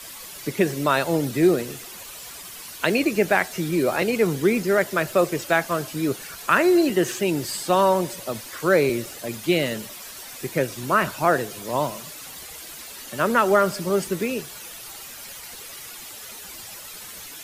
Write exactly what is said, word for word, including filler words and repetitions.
because of my own doing. I need to get back to you. I need to redirect my focus back onto you. I need to sing songs of praise again because my heart is wrong. And I'm not where I'm supposed to be.